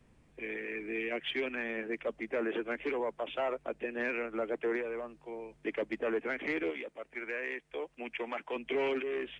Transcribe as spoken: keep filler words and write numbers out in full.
eh, de acciones de capitales extranjeros va a pasar a tener la categoría de banco de capital extranjero, y a partir de esto mucho más controles